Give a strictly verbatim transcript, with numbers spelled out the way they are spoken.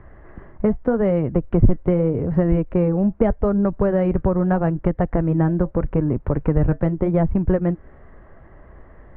Esto de, de que se te, o sea, de que un peatón no pueda ir por una banqueta caminando porque le, porque de repente ya simplemente